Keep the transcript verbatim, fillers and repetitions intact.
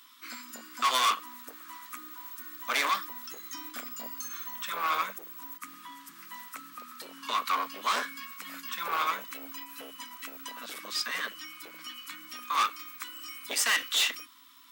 Tamam. Arayayım ha? Cemal. Hold on, Donald. What? Cemal. That's full sand. Hold on. You said ch...